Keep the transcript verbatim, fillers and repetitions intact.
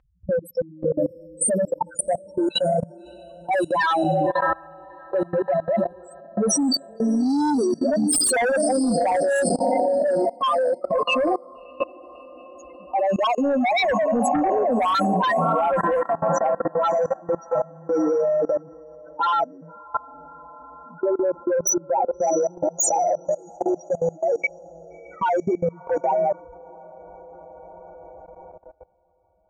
sort of expectation around the dynamics, which is really so embedded in our culture. And I got you in there, it's been a long time, a lot of work on myself, and a lot of understanding the world, and um, greater forces that play on myself, and also like hiding for them.